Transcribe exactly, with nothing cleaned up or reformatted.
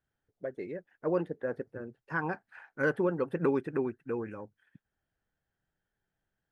ba chỉ á, à, quên thịt thịt thăn á, à, quên lộn thịt đùi thịt đùi thịt đùi lộn.